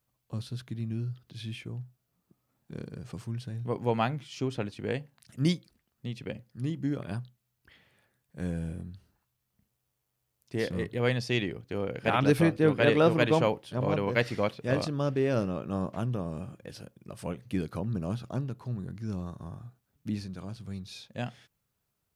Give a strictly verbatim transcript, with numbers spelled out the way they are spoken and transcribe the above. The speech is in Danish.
og så skal de nyde det sidste show øh, for fuld sal. Hvor, hvor mange shows har det tilbage? Ni. Ni tilbage. Ni byer, ja. Øh, det er, jeg var inde og se det jo. Det var rigtig ja, det er fedt. Det var, det var, rigtig, det var rigtig sjovt, og det var rigtig godt. Jeg er altid meget bedre, når, når andre, altså når folk gider komme, men også andre komikere gider at vise interesse for ens. Ja.